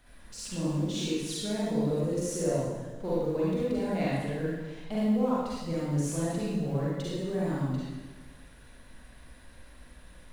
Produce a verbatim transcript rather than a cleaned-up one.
Sloane, she scrambled over the sill, pulled the window down after her, and walked down the slanting board to the ground.